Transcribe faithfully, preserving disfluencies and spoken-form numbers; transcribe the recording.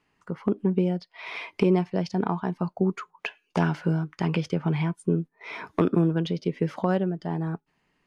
gefunden wird, den er vielleicht dann auch einfach gut tut. Dafür danke ich dir von Herzen und nun wünsche ich dir viel Freude mit deiner